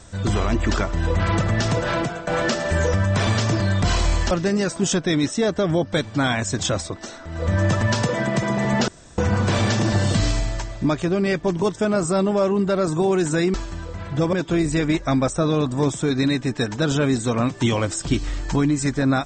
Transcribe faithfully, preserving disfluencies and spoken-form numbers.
Зоран Ќука. Добар ден, ја слушате емисијата во петнаесет часот. Македонија е подготвена за нова рунда разговори за им. Доброто изјави амбасадорот во Соединетите држави Зоран Јолевски. Војниците на